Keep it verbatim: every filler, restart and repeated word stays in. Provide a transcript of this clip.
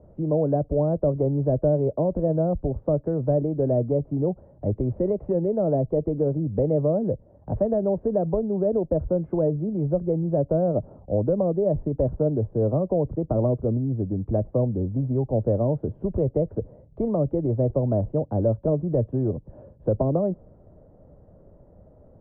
Simon Lapointe, organisateur et entraîneur pour Soccer Vallée de la Gatineau, a été sélectionné dans la catégorie bénévole. Afin d'annoncer la bonne nouvelle aux personnes choisies, les organisateurs ont demandé à ces personnes de se rencontrer par l'entremise d'une plateforme de visioconférence sous prétexte qu'il manquait des informations à leur candidature. Cependant,